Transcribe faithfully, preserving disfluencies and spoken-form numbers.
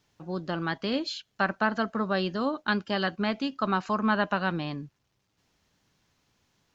rebut del mateix per part del proveïdor en què l'admeti com a forma de pagament.